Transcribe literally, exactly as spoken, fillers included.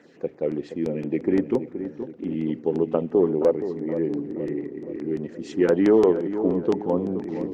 está establecido en el decreto y por lo tanto lo va a recibir el, el beneficiario junto con